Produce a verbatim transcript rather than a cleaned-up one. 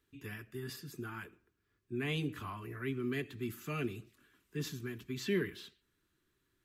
that this is not name-calling or even meant to be funny. This is meant to be serious.